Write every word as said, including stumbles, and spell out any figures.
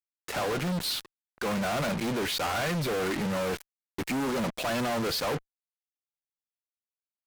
intelligence going on on either sides, or, you know, if, if you were going to plan all this out